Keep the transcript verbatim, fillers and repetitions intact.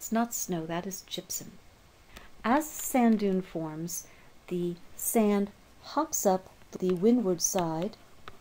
It's not snow, that is gypsum. As the sand dune forms, the sand hops up the windward side